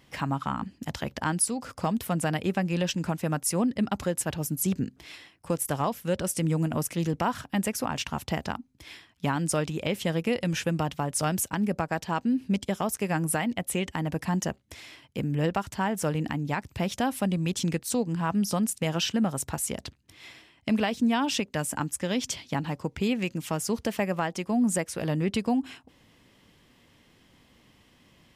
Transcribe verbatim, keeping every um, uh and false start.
Kamera. Er trägt Anzug, kommt von seiner evangelischen Konfirmation im April zweitausendsieben. Kurz darauf wird aus dem Jungen aus Griedelbach ein Sexualstraftäter. Jan soll die Elfjährige im Schwimmbad Waldsolms angebaggert haben, mit ihr rausgegangen sein, erzählt eine Bekannte. Im Löllbachtal soll ihn ein Jagdpächter von dem Mädchen gezogen haben, sonst wäre Schlimmeres passiert. Im gleichen Jahr schickt das Amtsgericht Jan Heiko P. wegen versuchter Vergewaltigung, sexueller Nötigung